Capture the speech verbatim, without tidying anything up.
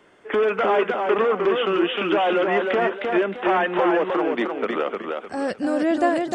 Şu şu jaylar ýekä hem taýin bolýar diýipdir. Nurerda